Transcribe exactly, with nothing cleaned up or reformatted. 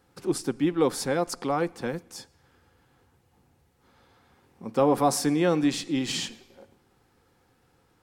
aus der Bibel aufs Herz gelegt hat. Und das, was faszinierend ist, ist,